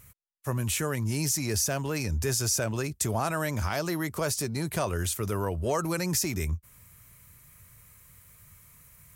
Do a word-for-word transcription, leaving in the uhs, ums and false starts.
From ensuring easy assembly and disassembly to honoring highly requested new colors for their award-winning seating,